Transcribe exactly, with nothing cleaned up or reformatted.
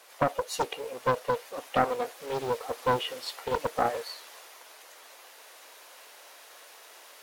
Profit-seeking investors of dominant media corporations create a bias.